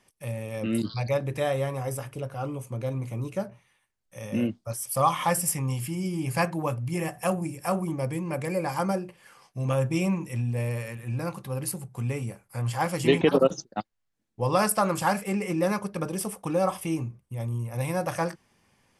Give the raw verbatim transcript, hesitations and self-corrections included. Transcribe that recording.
آه، في امم. المجال بتاعي يعني عايز احكي لك عنه في مجال ميكانيكا. آه، امم. بس بصراحة حاسس ان في فجوة كبيرة قوي قوي ما بين مجال العمل وما بين ال- اللي انا كنت بدرسه في الكلية. انا مش عارف يا جيمي ليه ان انا كده كنت، بس يا عم؟ والله يا اسطى انا مش عارف ايه اللي اللي انا كنت بدرسه في الكلية راح فين. يعني انا هنا دخلت